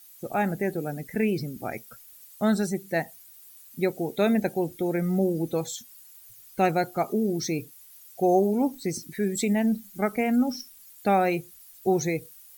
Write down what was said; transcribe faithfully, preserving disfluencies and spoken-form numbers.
Se on aina tietynlainen kriisin paikka. On se sitten joku toimintakulttuurin muutos tai vaikka uusi koulu, siis fyysinen rakennus tai uusi